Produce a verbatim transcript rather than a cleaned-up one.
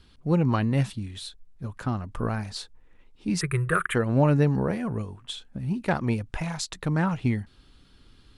One of my nephews, Elkanah Price, he's a conductor on one of them railroads, and he got me a pass to come out here.